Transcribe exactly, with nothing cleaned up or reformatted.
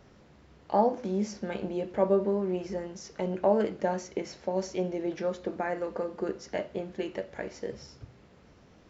All these might be probable reasons and all it does is force individuals to buy local goods at inflated prices